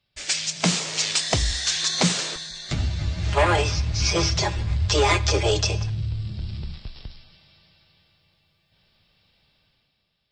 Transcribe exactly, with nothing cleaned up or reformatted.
Voice system deactivated.